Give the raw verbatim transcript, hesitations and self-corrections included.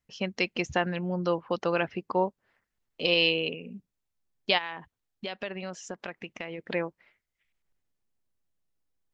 gente que está en el mundo fotográfico, eh, ya, ya perdimos esa práctica, yo creo.